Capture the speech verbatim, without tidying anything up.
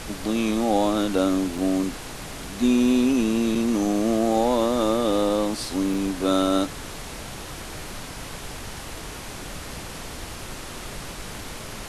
وله الدين واصبا.